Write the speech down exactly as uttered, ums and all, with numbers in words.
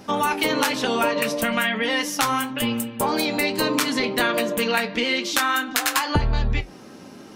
Walking light show, I just turn my wrists on. Only make a music, diamonds big like Big Sean. I like my big